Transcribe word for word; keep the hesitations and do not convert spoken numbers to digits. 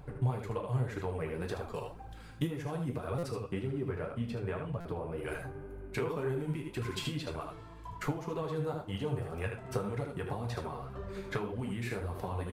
卖出了二十多美元的价格。印刷一百万册也就意味着一千两百多万美元，折合人民币就是七千万。出书到现在已经两年，怎么着也八千万了，这无疑是让他发了